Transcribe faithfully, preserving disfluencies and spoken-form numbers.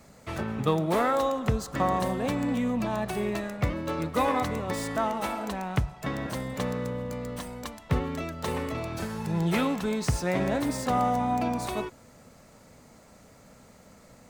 The world is calling you, my dear. You're gonna be a star now. You'll be singing songs for